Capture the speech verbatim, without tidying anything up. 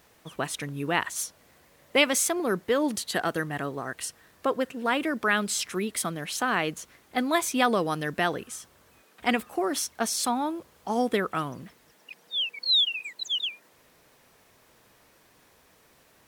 southwestern U S. They have a similar build to other meadowlarks, but with lighter brown streaks on their sides and less yellow on their bellies. And of course, a song all their own.